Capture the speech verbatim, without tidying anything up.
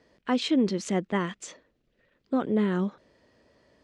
I shouldn't have said that. Not now.